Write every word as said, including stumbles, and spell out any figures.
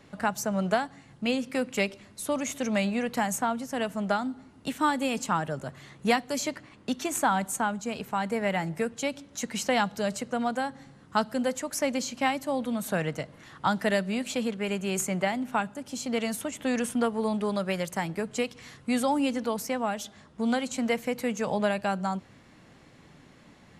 kapsamında Melih Gökçek soruşturmayı yürüten savcı tarafından ifadeye çağrıldı. Yaklaşık iki saat savcıya ifade veren Gökçek çıkışta yaptığı açıklamada hakkında çok sayıda şikayet olduğunu söyledi. Ankara Büyükşehir Belediyesi'nden farklı kişilerin suç duyurusunda bulunduğunu belirten Gökçek, yüz on yedi dosya var. Bunlar içinde FETÖ'cü olarak adlandırılan